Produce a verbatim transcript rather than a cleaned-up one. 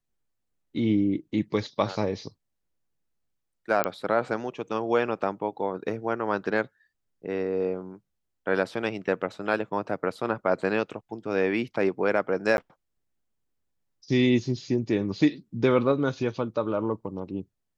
y, y pues pasa eso. Claro, cerrarse mucho no es bueno tampoco. Es bueno mantener eh, relaciones interpersonales con otras personas para tener otros puntos de vista y poder aprender. Sí, sí, sí entiendo. Sí, de verdad me hacía falta hablarlo con alguien.